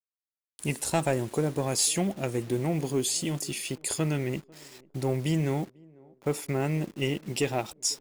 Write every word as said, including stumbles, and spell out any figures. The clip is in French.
Il travaille en collaboration avec de nombreux scientifiques renommés, dont Binot, Hofmann et Gerhardt.